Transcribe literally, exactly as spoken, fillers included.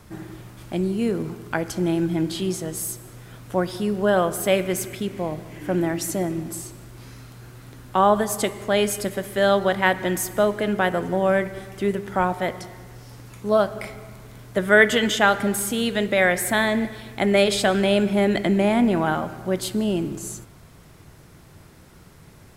And you are to name him Jesus, for he will save his people from their sins." All this took place to fulfill what had been spoken by the Lord through the prophet. "Look, the virgin shall conceive and bear a son, and they shall name him Emmanuel," which means